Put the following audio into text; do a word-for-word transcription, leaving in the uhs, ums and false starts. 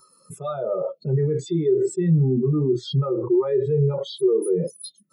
fire, and you would see a thin blue smoke rising up slowly.